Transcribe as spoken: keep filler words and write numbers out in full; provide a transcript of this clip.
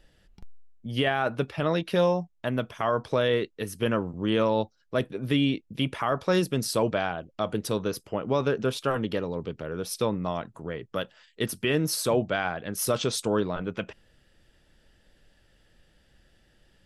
Yeah, the penalty kill and the power play has been a real, like the the power play has been so bad up until this point. Well, they're, they're starting to get a little bit better. They're still not great, but it's been so bad and such a storyline that the